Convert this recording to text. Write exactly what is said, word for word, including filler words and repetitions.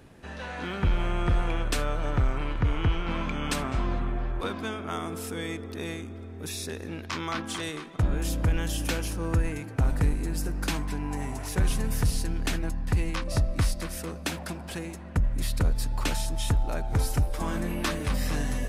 Whipping around three D, was sitting in my Jeep. Oh, it's been a stressful week, I could use the company. Searching for some inner peace, you still feel incomplete. You start to question shit like, what's the point in anything?